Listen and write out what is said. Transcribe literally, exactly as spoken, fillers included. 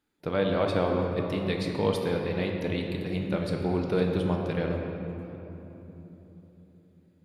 Ta välja asjaolu, et indeksi koostajad ei näita riikide hindamise puhul tõendusmaterjale.